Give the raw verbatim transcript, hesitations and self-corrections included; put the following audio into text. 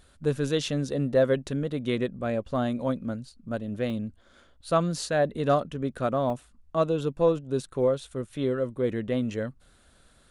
The physicians endeavored to mitigate it by applying ointments, but in vain. Some said it ought to be cut off, others opposed this course for fear of greater danger.